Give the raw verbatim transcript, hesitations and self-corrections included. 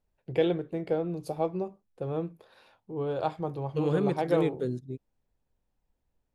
نكلم اتنين كمان من صحابنا، تمام، واحمد ومحمود ولا المهم حاجة تدوني و... البنزين.